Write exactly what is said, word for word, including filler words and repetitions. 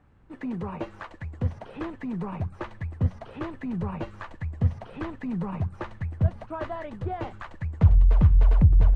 Be right. This can't be right. This can't be right. This can't be right. Let's try that again.